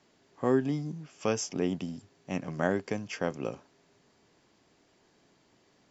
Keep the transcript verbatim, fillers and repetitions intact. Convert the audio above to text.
Hurley First Lady and American Traveller